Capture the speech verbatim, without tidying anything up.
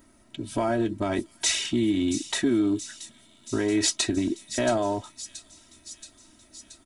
divided by t, two raised to the L